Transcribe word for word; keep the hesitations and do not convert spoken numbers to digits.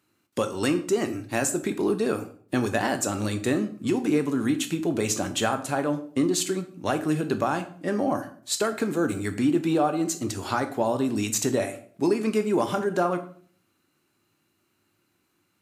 But LinkedIn has the people who do. And with ads on LinkedIn, you'll be able to reach people based on job title, industry, likelihood to buy, and more. Start converting your B two B audience into high-quality leads today. We'll even give you a one hundred dollars...